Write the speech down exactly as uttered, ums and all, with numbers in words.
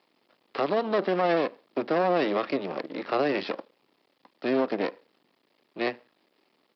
頼んだ手前歌わないわけにはいかないでしょ。というわけでね、